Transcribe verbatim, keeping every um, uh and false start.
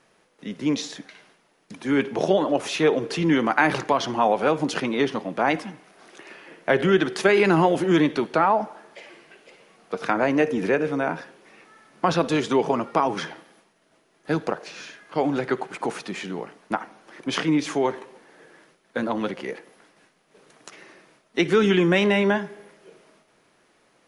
Die dienst duurde, begon officieel om tien uur, maar eigenlijk pas om half elf, want ze gingen eerst nog ontbijten. Hij duurde tweeënhalf uur in totaal. Dat gaan wij net niet redden vandaag. Maar zat dus door gewoon een pauze. Heel praktisch. Gewoon een lekker kopje koffie tussendoor. Nou, misschien iets voor een andere keer. Ik wil jullie meenemen